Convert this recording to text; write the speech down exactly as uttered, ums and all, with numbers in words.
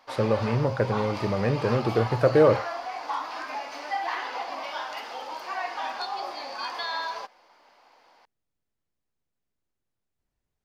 son los mismos que ha tenido últimamente, ¿no? ¿Tú crees que está peor?